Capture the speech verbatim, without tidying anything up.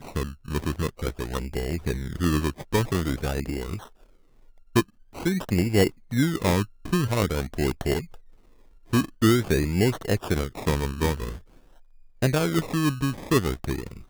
and this is not just a one day, and he was expressing these ideas. It seems to me that you are too hard on poor Port, who is a most excellent son and daughter, and I wish you would do further to him.